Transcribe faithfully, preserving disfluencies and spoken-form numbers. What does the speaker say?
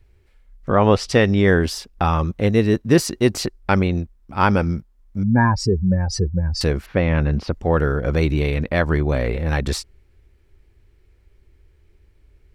for almost ten years. Um, and it, it this, it's, I mean, I'm a massive, massive, massive fan and supporter of A D A in every way. And I just,